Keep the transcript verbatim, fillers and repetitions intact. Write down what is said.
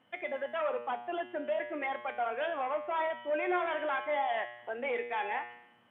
கிட்டத்தட்ட ஒரு பத்து லட்சம் பேருக்கு மேற்பட்டவர்கள் விவசாய தொழிலாளர்களாக வந்து இருக்காங்க.